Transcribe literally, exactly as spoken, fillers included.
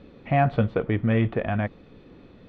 enhancements that we've made to N X